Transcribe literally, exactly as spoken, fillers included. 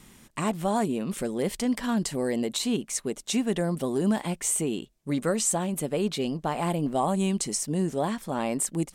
Add volume for lift and contour in the cheeks with Juvederm Voluma X C. Reverse signs of aging by adding volume to smooth laugh lines with